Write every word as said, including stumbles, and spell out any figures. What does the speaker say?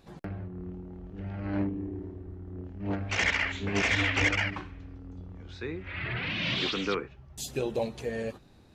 You see? You can do it. Still don't care.